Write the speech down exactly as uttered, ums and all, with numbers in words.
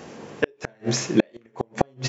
at times, like in a confined